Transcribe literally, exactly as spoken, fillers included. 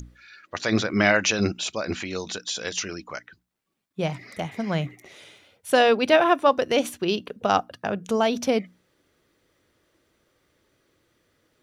For things like merging, splitting fields, it's it's really quick. Yeah, definitely. So we don't have Robert this week, but I was delighted